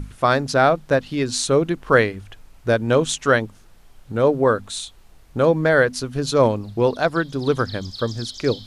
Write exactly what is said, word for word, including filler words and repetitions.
finds out that he is so depraved that no strength, no works, no merits of his own will ever deliver him from his guilt.